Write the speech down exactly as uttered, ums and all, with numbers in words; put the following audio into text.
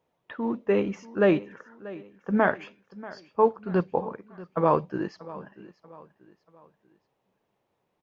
Two days later, the merchant spoke to the boy about the display.